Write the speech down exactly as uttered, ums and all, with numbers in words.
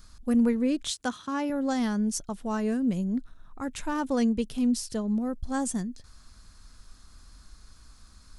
When we reached the higher lands of Wyoming, our traveling became still more pleasant.